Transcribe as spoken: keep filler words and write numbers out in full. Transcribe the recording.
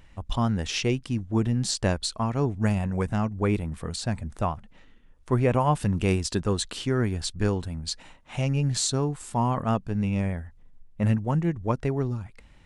Upon the shaky wooden steps, Otto ran without waiting for a second thought, for he had often gazed at those curious buildings hanging so far up in the air, and had wondered what they were like.